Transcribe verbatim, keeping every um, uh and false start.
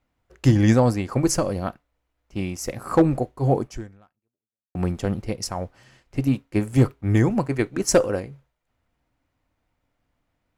kỳ lý do gì không biết sợ chẳng hạn, thì sẽ không có cơ hội truyền lại của mình cho những thế hệ sau. Thế thì cái việc nếu mà cái việc biết sợ đấy